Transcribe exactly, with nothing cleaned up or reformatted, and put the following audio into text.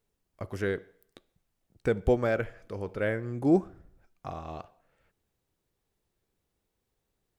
akože ten pomer toho tréningu a